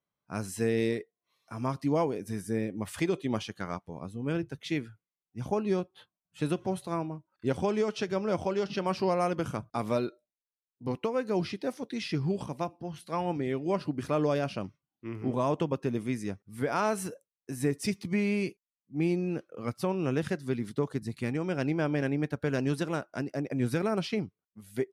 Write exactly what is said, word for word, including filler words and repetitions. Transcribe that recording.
אז אמרתי, וואו, זה, זה מפחיד אותי מה שקרה פה. אז הוא אומר לי, תקשיב, יכול להיות שזו פוסט-טראומה, יכול להיות שגם לא, יכול להיות שמשהו עלה לבך, אבל באותו רגע הוא שיתף אותי שהוא חווה פוסט-טראומה מאירוע שהוא בכלל לא היה שם. Mm-hmm. הוא ראה אותו בטלוויזיה. ואז זה הציט בי מין רצון ללכת ולבדוק את זה, כי אני אומר, אני מאמן, אני מטפל, אני עוזר, לה, אני, אני, אני עוזר לאנשים,